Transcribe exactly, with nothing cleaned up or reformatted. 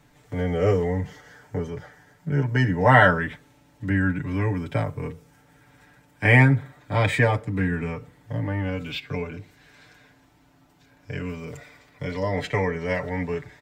And then the other one was a little bitty wiry beard that was over the top of it. And I shot the beard up. I mean, I destroyed it. It was a, there's a long story to that one, but